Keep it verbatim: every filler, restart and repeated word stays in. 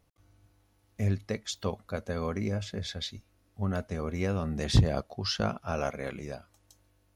El texto Categorías es así, una teoría donde se acusa a la realidad.